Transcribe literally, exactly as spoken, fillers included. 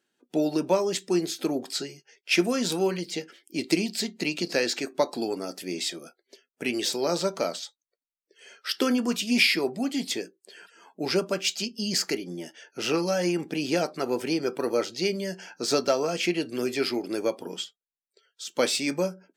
поулыбалась по инструкции, чего изволите, и тридцать три китайских поклона отвесила. Принесла заказ. «Что-нибудь еще будете?» Уже почти искренне, желая им приятного времяпровождения, задала очередной дежурный вопрос. «Спасибо,